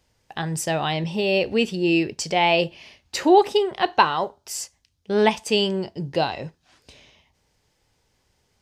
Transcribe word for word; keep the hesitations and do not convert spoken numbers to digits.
And so I am here with you today talking about letting go.